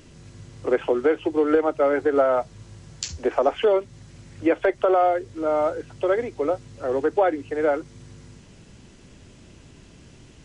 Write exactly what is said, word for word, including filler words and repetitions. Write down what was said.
resolver su problema a través de la desalación y afecta la, la, el sector agrícola, agropecuario en general.